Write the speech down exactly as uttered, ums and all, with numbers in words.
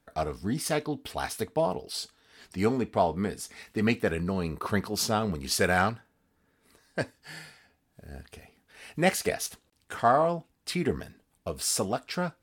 out of recycled plastic bottles. The only problem is they make that annoying crinkle sound when you sit down. Okay. Next guest, Carl Tiedemann of Selectra